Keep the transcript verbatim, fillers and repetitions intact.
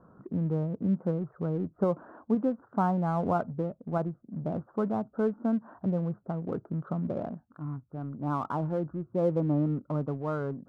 in the interest rate. So we just find out what be, what is best for that person, and then we start working from there. Awesome. Now, I heard you say the name or the word